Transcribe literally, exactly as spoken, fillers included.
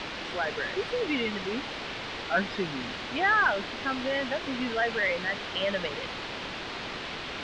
library. You can be in the beach. I've seen you. Yeah, she comes in, that's the library, and that's animated.